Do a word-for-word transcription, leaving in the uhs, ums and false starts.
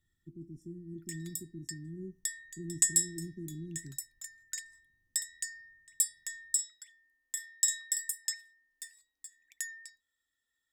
Contratación altamente personal registrado íntegramente.